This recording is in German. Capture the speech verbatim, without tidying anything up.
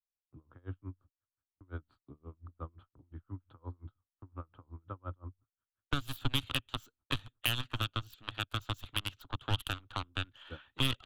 Locations mit äh, gesamt um die fünftausend, fünftausendfünfhundert Mitarbeitern. Das ist für mich etwas, ehrlich gesagt, das ist für mich etwas, was ich mir nicht so gut vorstellen kann, denn ja. eh,